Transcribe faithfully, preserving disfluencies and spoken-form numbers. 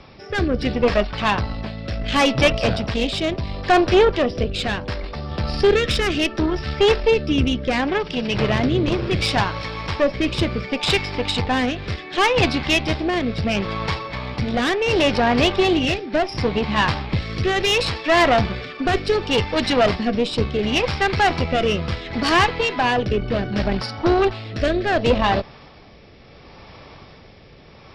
समुचित व्यवस्था, hi tech education, computer शिक्षा, सुरक्षा हेतु सीसीटीवी कैमरों की निगरानी में शिक्षा, प्रशिक्षित शिक्षक शिक्षिकाएं, हाई एजुकेटेड मैनेजमेंट, लाने ले जाने के लिए बस सुविधा। प्रवेश प्रारंभ, बच्चों के उज्जवल भविष्य के लिए संपर्क करें भारतीय बाल विद्या भवन स्कूल, गंगा विहार।